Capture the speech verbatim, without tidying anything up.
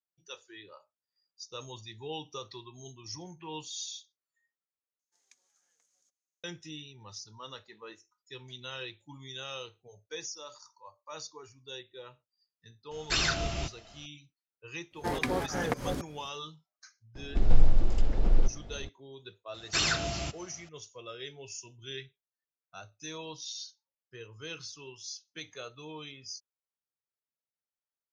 quinta-feira. Estamos de volta, todo mundo juntos. Uma semana que vai terminar e culminar com o Pesach, com a Páscoa judaica. Então, nós estamos aqui retomando este manual de judaico de Palestina. Hoje nós falaremos sobre ateus, perversos, pecadores,